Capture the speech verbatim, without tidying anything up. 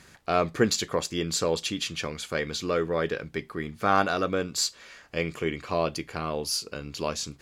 um, printed across the insoles Cheech and Chong's famous lowrider and big green van elements, including car decals and license